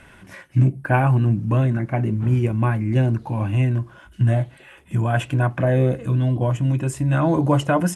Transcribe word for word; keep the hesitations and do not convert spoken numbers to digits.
No carro, no banho, na academia, malhando, correndo, né? Eu acho que na praia eu não gosto muito assim, não. Eu gostava